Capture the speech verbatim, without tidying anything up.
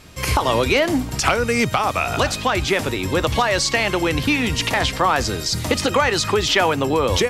Hello again. Tony Barber. Let's play Jeopardy, where the players stand to win huge cash prizes. It's the greatest quiz show in the world. Je